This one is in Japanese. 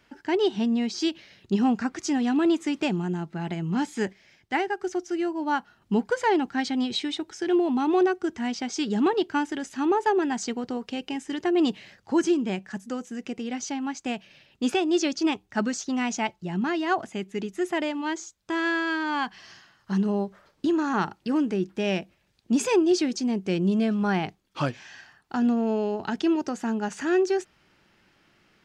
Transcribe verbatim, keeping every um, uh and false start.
科に編入し、日本各地の山について学ばれます。大学卒業後は木材の会社に就職するも間もなく退社し、山に関するさまざまな仕事を経験するために個人で活動を続けていらっしゃいまして、にせんにじゅういちねん株式会社山屋を設立されました。あの今読んでいて、にせんにじゅういちねんってにねんまえ、はい、あの秋元さんがさんじゅっ